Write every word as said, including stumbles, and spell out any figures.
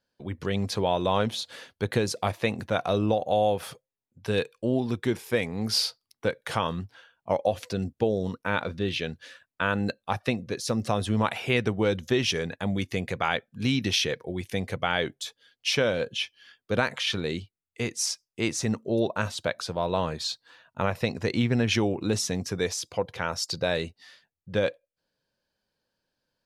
we bring to our lives, because I think that a lot of the all the good things that come are often born out of vision. And I think that sometimes we might hear the word vision and we think about leadership or we think about church, but actually it's it's in all aspects of our lives. And I think that even as you're listening to this podcast today, that